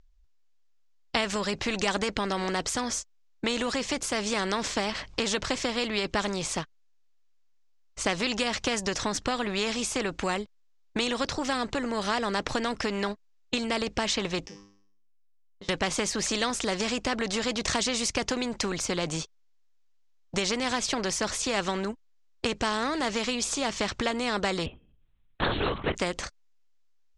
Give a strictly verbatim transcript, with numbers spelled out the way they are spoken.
Ève aurait pu le garder pendant mon absence, mais il aurait fait de sa vie un enfer et je préférais lui épargner ça. Sa vulgaire caisse de transport lui hérissait le poil, mais il retrouva un peu le moral en apprenant que non, il n'allait pas chez le veto. Je passais sous silence la véritable durée du trajet jusqu'à Tomintoul, cela dit. Des générations de sorciers avant nous, et pas un n'avait réussi à faire planer un balai. Peut-être.